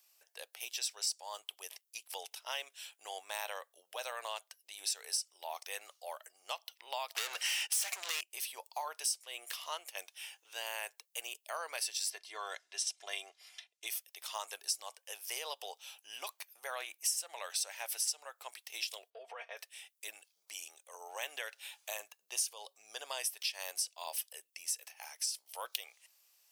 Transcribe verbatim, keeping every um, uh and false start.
the pages respond with equal time, no matter whether or not the user is logged in or not logged in. Secondly, if you are displaying content, that any error messages that you're displaying, if the content is not available, look very similar, so have a similar computational overhead in being rendered, and this will minimize the chance of these attacks working.